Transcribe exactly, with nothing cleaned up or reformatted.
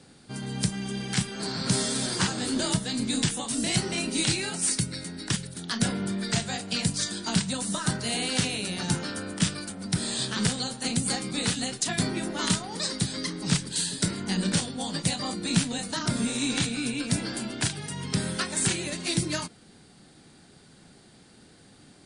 I've been loving you for many years. I know every inch of your body. I know the things that really turn you on, and I don't want to ever be without me. I can see it in your